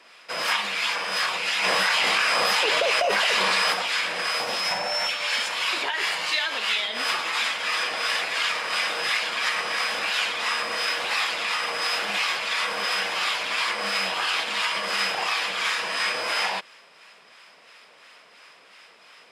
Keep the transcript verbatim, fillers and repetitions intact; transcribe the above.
Got his job again.